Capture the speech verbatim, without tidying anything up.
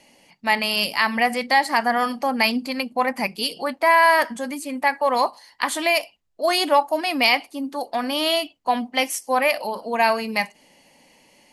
মানে আমরা যেটা সাধারণত নাইন টেনে করে থাকি ওইটা যদি চিন্তা করো, আসলে ওই রকমই ম্যাথ কিন্তু অনেক কমপ্লেক্স করে ও- ওরা ওই ম্যাথ